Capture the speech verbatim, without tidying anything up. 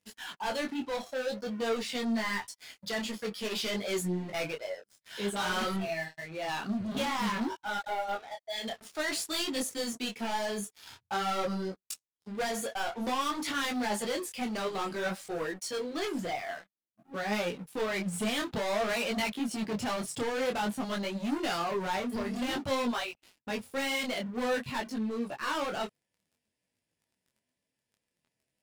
Other people hold the notion that gentrification is negative. Is unfair, um, yeah. Mm-hmm. Yeah. Um, and then, firstly, this is because um, res- uh, long-time residents can no longer afford to live there. Right. For example, right, in that case, you could tell a story about someone that you know, right? For mm-hmm. example, my, my friend at work had to move out of